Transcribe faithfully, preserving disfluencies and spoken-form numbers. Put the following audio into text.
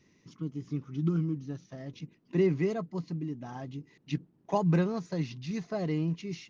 cinquenta e cinco de dois mil e dezessete, prever a possibilidade de cobranças diferentes